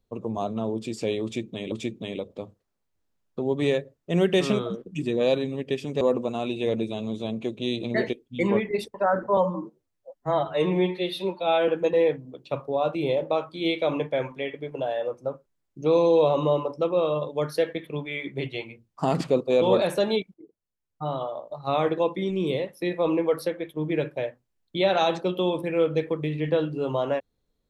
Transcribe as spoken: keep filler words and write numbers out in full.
और को मारना उचित सही उचित नहीं उचित नहीं लगता। तो वो भी है। इनविटेशन हम्म। दीजिएगा यार, इनविटेशन कार्ड बना लीजिएगा डिजाइन विजाइन, क्योंकि इनविटेशन इंपॉर्टेंट। इनविटेशन कार्ड तो हम, हाँ इनविटेशन कार्ड मैंने छपवा दिए हैं, बाकी एक हमने पैम्पलेट भी बनाया है, मतलब जो हम मतलब व्हाट्सएप के थ्रू भी भेजेंगे। आजकल तो यार तो ऐसा नहीं है कि- हाँ हार्ड कॉपी नहीं है, सिर्फ हमने व्हाट्सएप के थ्रू भी रखा है कि यार आजकल तो फिर देखो डिजिटल जमाना है।